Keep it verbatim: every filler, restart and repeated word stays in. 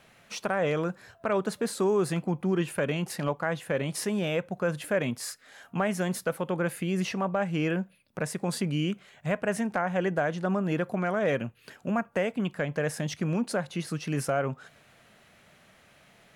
mostrar ela para outras pessoas, em culturas diferentes, em locais diferentes, em épocas diferentes. Mas antes da fotografia existe uma barreira para se conseguir representar a realidade da maneira como ela era. Uma técnica interessante que muitos artistas utilizaram